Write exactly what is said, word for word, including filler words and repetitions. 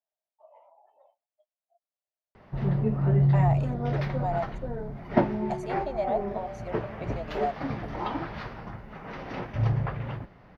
Ah, es es barato. ¿Así en general o cierta especialidad?